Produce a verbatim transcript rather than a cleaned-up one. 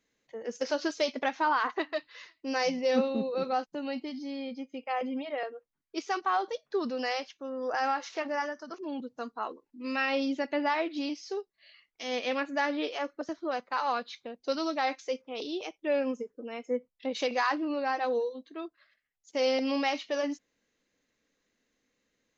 Eu sou suspeita pra falar, mas eu, eu gosto muito de, de ficar admirando. E São Paulo tem tudo, né? Tipo, eu acho que agrada a todo mundo, São Paulo. Mas apesar disso, é, é uma cidade, é o que você falou, é caótica. Todo lugar que você quer ir é trânsito, né? Você, pra chegar de um lugar ao outro, você não mexe pela